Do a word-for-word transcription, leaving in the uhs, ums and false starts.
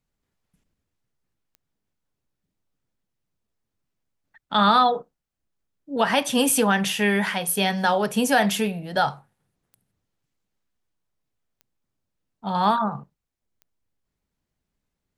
啊，我还挺喜欢吃海鲜的，我挺喜欢吃鱼的。哦